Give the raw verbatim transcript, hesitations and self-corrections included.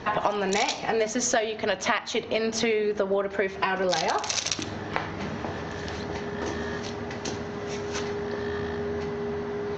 on the neck, and this is so you can attach it into the waterproof outer layer.